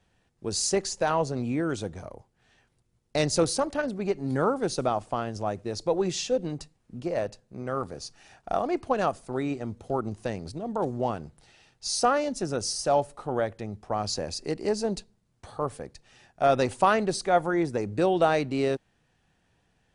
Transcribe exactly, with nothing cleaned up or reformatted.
was six thousand years ago. And so sometimes we get nervous about finds like this, but we shouldn't get nervous. Uh, let me point out three important things. Number one, science is a self-correcting process. It isn't perfect. Uh, they find discoveries, they build ideas.